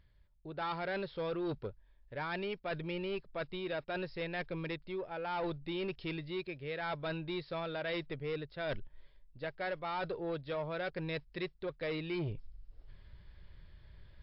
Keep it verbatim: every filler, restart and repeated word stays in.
उदाहरणस्वरूप, रानी पद्मिनीक पति रतन सेनक मृत्यु अलाउद्दीन खिलजीक घेराबन्दीसँ लड़ैत भेल छल, जकर बाद ओ जौहरक नेतृत्व कयलीह।